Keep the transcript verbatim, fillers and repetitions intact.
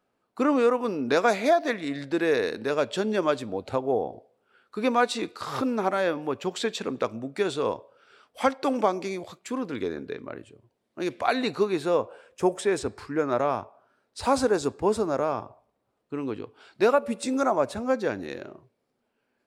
그러면 여러분, 내가 해야 될 일들에 내가 전념하지 못하고 그게 마치 큰 하나의 뭐 족쇄처럼 딱 묶여서 활동 반경이 확 줄어들게 된다 이 말이죠. 그러니까 빨리 거기서 족쇄에서 풀려나라, 사슬에서 벗어나라, 그런 거죠. 내가 빚진 거나 마찬가지 아니에요.